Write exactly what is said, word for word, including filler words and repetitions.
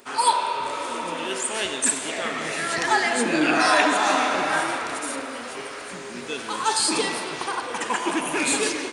No jest fajnie, z komputerami. Ale...